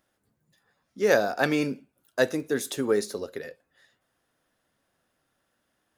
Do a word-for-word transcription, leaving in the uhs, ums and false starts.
Yeah, I mean, I think there's two ways to look at it.